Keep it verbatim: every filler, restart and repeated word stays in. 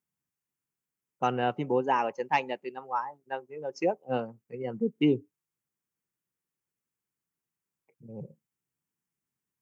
Còn uh, phim Bố Già của Trấn Thành là từ năm ngoái, năm tiếng năm trước. Ờ, cái nhầm từ phim. Ừ.